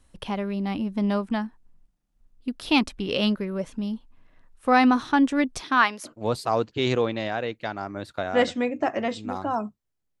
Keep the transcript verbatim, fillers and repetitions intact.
Katerina Ivanovna. You can't be angry with me, for I'm a hundred times. वो south की heroine है यार, एक क्या नाम है उसका यार? रश्मिका रश्मिका